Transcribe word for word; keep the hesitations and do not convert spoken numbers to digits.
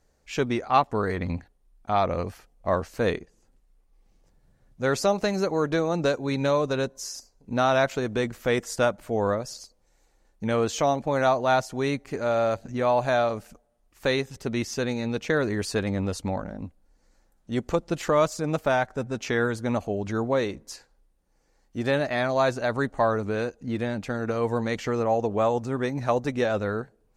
should be operating out of our faith. There are some things that we're doing that we know that it's not actually a big faith step for us. You know, as Sean pointed out last week, uh, you all have faith to be sitting in the chair that you're sitting in this morning. You put the trust in the fact that the chair is going to hold your weight. You didn't analyze every part of it. You didn't turn it over and make sure that all the welds are being held together.